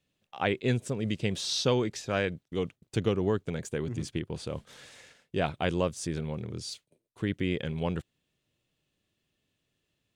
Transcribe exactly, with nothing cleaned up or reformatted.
I instantly became so excited to go to, go to work the next day with mm-hmm. these people. So yeah, I loved season one. It was creepy and wonderful.